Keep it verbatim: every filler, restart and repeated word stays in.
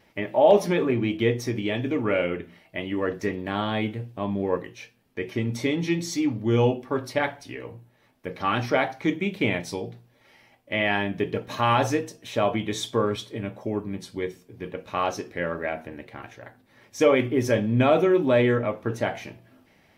And ultimately, we get to the end of the road and you are denied a mortgage. The contingency will protect you. The contract could be canceled, and the deposit shall be dispersed in accordance with the deposit paragraph in the contract. So it is another layer of protection.